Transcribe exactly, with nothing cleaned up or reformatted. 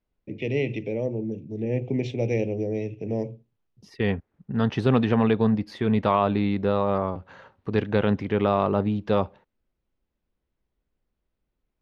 i pianeti, però non, non è come sulla Terra, ovviamente, no? Sì, non ci sono, diciamo, le condizioni tali da poter garantire la, la vita.